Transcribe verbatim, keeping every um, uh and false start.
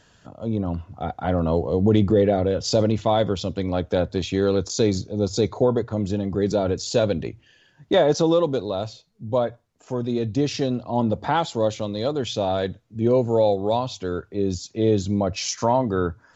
uh, you know, I, I don't know, would he grade out at seventy-five or something like that this year? Let's say let's say Corbett comes in and grades out at seventy. Yeah, it's a little bit less, but for the addition on the pass rush on the other side, the overall roster is is much stronger